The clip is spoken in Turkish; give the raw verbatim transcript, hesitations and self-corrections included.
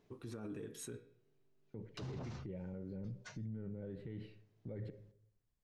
Çok güzeldi hepsi. Çok çok epikti ya harbiden. Bilmiyorum her şey. Bak